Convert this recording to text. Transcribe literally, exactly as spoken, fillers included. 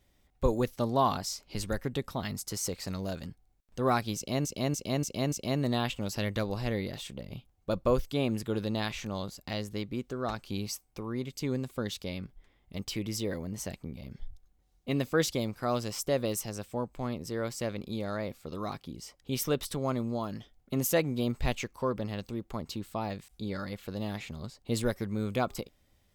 But with the loss, his record declines to six and eleven. The Rockies and, and, and, and, and the Nationals had a doubleheader yesterday, but both games go to the Nationals as they beat the Rockies three to two in the first game and two to zero in the second game. In the first game, Carlos Estevez has a four point oh seven E R A for the Rockies. He slips to one and one. In the second game, Patrick Corbin had a three point two five E R A for the Nationals. His record moved up to